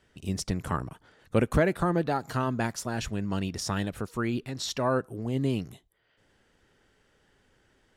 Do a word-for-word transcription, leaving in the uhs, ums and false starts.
Instant Karma. Go to creditkarma.com backslash win money to sign up for free and start winning.